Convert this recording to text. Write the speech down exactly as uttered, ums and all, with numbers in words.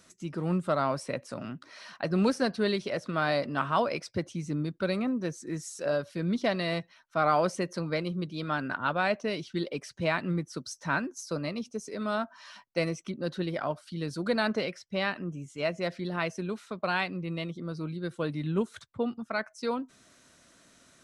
die Grundvoraussetzung. Also du musst natürlich erstmal Know-how-Expertise mitbringen. Das ist äh, für mich eine Voraussetzung, wenn ich mit jemandem arbeite. Ich will Experten mit Substanz, so nenne ich das immer. Denn es gibt natürlich auch viele sogenannte Experten, die sehr, sehr viel heiße Luft verbreiten. Die nenne ich immer so liebevoll die Luftpumpenfraktion.